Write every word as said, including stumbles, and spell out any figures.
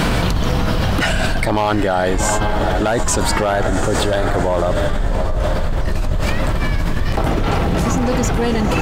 Come on guys, like, subscribe and put your anchor ball up. Doesn't look as great in